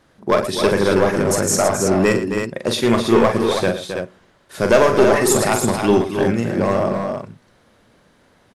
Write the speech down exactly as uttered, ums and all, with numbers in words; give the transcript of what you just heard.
وقت الشتا كده لوحدي مثلا الساعة واحدة بالليل ما يبقاش فيه مخلوق واحد في الشارع، فده برضه بحسه ساعات مطلوب، فاهمني اللي هو